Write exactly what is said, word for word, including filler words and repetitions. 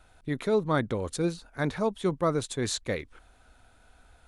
You killed my daughters and helped your brothers to escape.